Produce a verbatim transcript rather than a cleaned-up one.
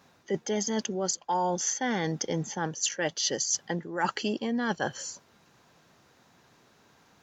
The desert was all sand in some stretches and rocky in others.